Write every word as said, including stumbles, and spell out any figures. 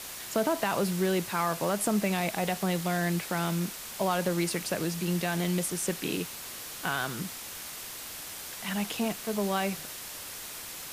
So I thought that was really powerful. That's something I, I definitely learned from a lot of the research that was being done in Mississippi. Um, and I can't for the life